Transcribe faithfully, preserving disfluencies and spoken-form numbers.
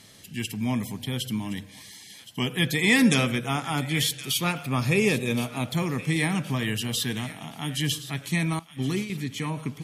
just a wonderful testimony. But at the end of it, I, I just slapped my head, and I, I told our piano players, I said, I, I just, I cannot believe that y'all could play.